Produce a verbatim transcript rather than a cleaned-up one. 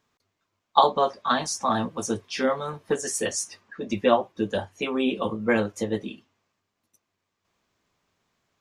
Albert Einstein was a German physicist who developed the theory of relativity.